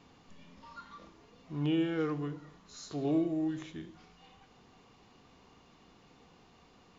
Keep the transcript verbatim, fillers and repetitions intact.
нервы слухи